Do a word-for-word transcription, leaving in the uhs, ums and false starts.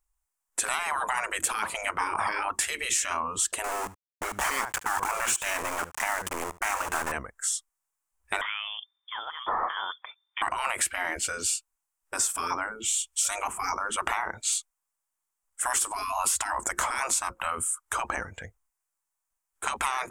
Today we're going to be talking about how T V shows can impact our understanding of parenting and family dynamics, and our own experiences as fathers, single fathers, or parents. First of all, let's start with the concept of co-parenting. Co-parenting